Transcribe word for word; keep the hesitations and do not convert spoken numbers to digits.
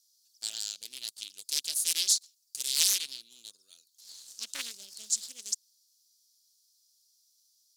para venir aquí. Lo que hay que hacer es creer en el mundo rural. Ha pedido al consejero de